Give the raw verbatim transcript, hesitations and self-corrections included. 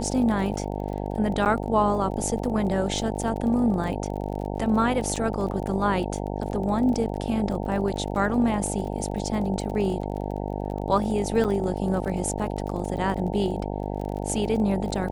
Thursday night, and the dark wall opposite the window shuts out the moonlight that might have struggled with the light of the one dip candle by which Bartle Massey is pretending to read, while he is really looking over his spectacles at Adam Bede, seated near the dark